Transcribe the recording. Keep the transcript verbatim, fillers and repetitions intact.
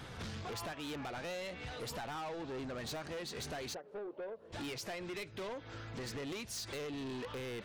Está Guillem Balaguer, está Arau de Lindo Mensajes, está Isaac Fouto y está en directo desde Leeds el eh,